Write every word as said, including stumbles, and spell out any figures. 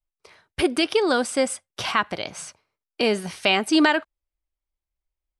Pediculosis capitis is the fancy medical